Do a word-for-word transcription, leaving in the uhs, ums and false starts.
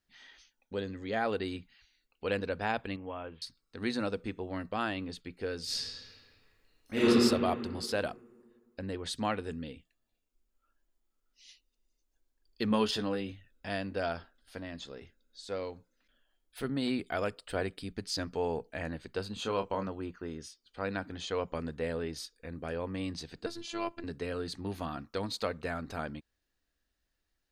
When in reality, what ended up happening was the reason other people weren't buying is because it was a suboptimal setup, and they were smarter than me, emotionally and uh, financially. So for me, I like to try to keep it simple, and if it doesn't show up on the weeklies, it's probably not going to show up on the dailies. And by all means, if it doesn't show up in the dailies, move on. Don't start downtiming.